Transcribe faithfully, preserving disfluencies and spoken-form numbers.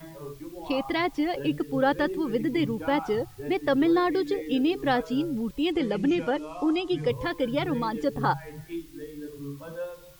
खेतरै च इक पुरातत्वविद दे रूपै च, में तमिलनाडु च इ'नें प्राचीन मूर्तियें दे लब्भने पर उ'नें गी कट्ठा करियै रोमांचत हा।